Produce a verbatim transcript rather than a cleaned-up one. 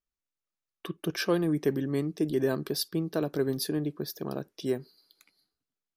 Tutto ciò inevitabilmente diede ampia spinta alla prevenzione di queste malattie.